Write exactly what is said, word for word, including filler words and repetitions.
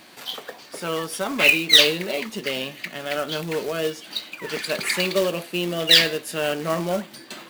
So somebody laid an egg today, and I don't know who it was. If it's that single little female there that's uh, normal,